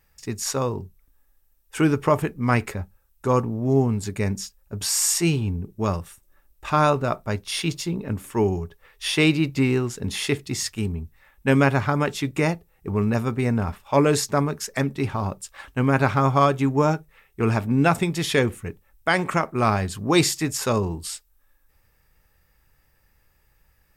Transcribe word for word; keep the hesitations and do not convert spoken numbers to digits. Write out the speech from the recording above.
soul. Through the prophet Micah, God warns against obscene wealth piled up by cheating and fraud, shady deals and shifty scheming. No matter how much you get, it will never be enough. Hollow stomachs, empty hearts. No matter how hard you work, you'll have nothing to show for it. Bankrupt lives, wasted souls.